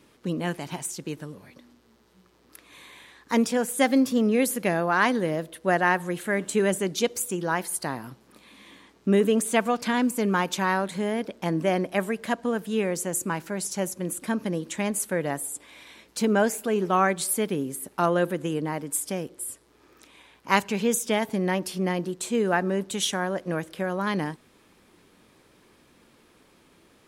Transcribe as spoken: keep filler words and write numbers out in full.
We know that has to be the Lord. Until seventeen years ago, I lived what I've referred to as a gypsy lifestyle, moving several times in my childhood, and then every couple of years as my first husband's company transferred us to mostly large cities all over the United States. After his death in nineteen ninety-two, I moved to Charlotte, North Carolina.